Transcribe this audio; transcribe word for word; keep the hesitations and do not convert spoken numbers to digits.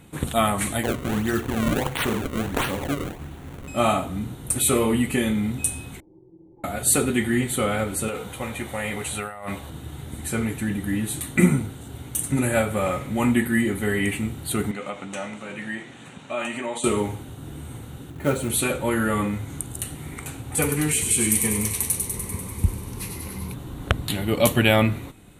Um, I got the Miracle Walk for the motorcycle. Um, so you can uh, set the degree. So I have it set at twenty-two point eight, which is around seventy-three degrees. And then I have uh, one degree of variation, so it can go up and down by a degree. Uh, you can also custom set all your own temperatures, so you can you know, go up or down